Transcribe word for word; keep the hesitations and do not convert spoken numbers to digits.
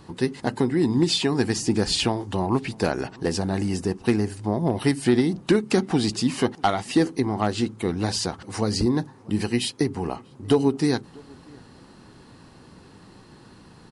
a conduit une mission d'investigation dans l'hôpital. Les analyses des prélèvements ont révélé deux cas positifs à la fièvre hémorragique Lassa, voisine du virus Ebola. Dorothée a